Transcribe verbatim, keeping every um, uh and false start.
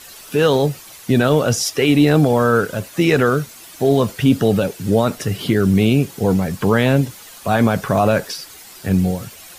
fill, you know, a stadium or a theater full of people that want to hear me or my brand, buy my products, and more.